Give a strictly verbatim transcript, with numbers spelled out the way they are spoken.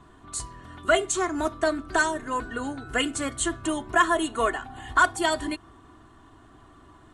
venture మొత్తం తార్ రోడ్లు, venture చుట్టూ ప్రహరీ గోడ, అత్యాధునిక